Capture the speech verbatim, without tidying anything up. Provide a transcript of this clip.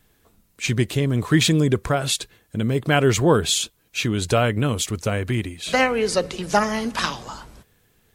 She became increasingly depressed, and to make matters worse, she was diagnosed with diabetes. There is a divine power